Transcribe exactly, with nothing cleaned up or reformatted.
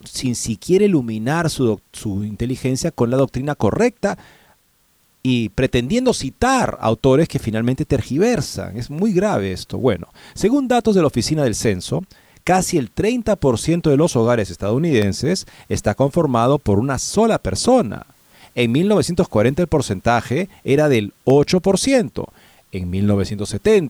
sin siquiera iluminar su, su inteligencia con la doctrina correcta y pretendiendo citar autores que finalmente tergiversan. Es muy grave esto. Bueno, según datos de la Oficina del Censo, casi el treinta por ciento de los hogares estadounidenses está conformado por una sola persona. En mil novecientos cuarenta el porcentaje era del ocho por ciento. En mil novecientos setenta